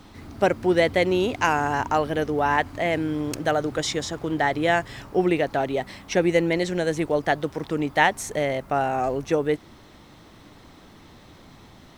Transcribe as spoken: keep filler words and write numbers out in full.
per poder tenir eh, el graduat eh, de l'educació secundària obligatòria. Això, evidentment, és una desigualtat d'oportunitats eh, pels joves.